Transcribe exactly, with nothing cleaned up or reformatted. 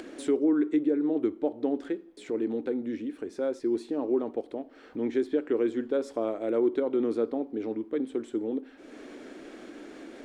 Ce rôle également de porte d'entrée sur les montagnes du Gifre, et ça c'est aussi un rôle important. Donc j'espère que le résultat sera à la hauteur de nos attentes, mais j'en doute pas une seule seconde.